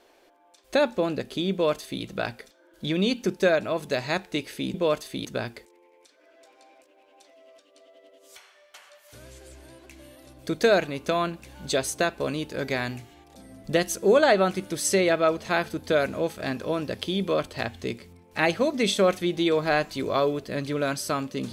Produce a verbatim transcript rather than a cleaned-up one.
Tap on the keyboard feedback. You need to turn off the haptic keyboard feedback. To turn it on, just tap on it again. That's all I wanted to say about how to turn off and on the keyboard haptic. I hope this short video helped you out and you learned something